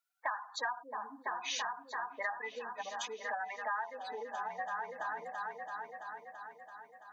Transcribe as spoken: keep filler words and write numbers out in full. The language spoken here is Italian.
caccia tascia che rappresentano circa la metà del suo volume.